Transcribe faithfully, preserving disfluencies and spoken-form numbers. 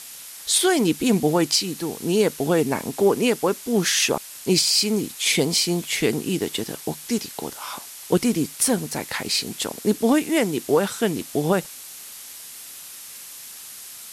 所以你并不会嫉妒，你也不会难过，你也不会不爽，你心里全心全意的觉得我弟弟过得好，我弟弟正在开心中，你不会怨，你不会恨，你不会